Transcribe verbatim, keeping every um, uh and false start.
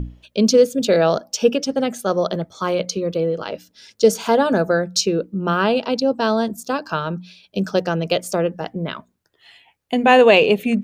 into this material, take it to the next level, and apply it to your daily life. Just head on over to my ideal balance dot com and click on the Get Started button now. And by the way, if you